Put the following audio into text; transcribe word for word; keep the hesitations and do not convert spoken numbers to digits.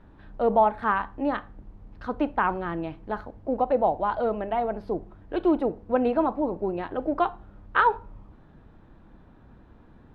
เออบอสคะเนี่ยเขาติดตามงานไงแล้วกูก็ไปบอกว่าเออมันได้วันศุกร์แล้วจู่ๆวันนี้ก็มาพูดกับกูอย่างเงี้ยแล้วกูก็เอ้า